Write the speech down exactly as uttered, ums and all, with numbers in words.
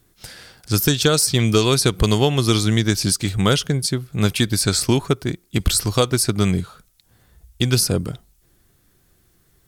За цей час їм вдалося по-новому зрозуміти сільських мешканців, навчитися слухати і прислухатися до них. І до себе.